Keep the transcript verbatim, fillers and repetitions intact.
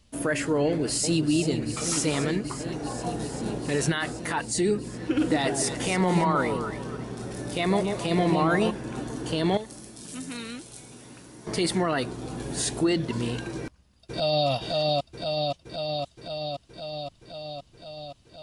Fresh roll with seaweed and salmon. That is not katsu. That's camomari. Camel, camomari, camel. Mm-hmm. Tastes more like squid to me. Uh, uh, uh, uh, uh, uh, uh, uh.